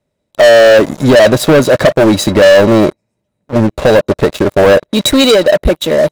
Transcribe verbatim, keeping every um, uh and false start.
Uh, yeah, this was a couple weeks ago. Let me, let me pull up the picture for it. You tweeted a picture, I